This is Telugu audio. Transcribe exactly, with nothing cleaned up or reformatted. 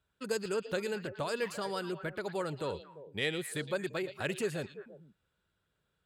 గదిలో తగినంత టాయిలెట్ సామాన్లు పెట్టకపోవడంతో నేను సిబ్బందిపై అరిచేసాను.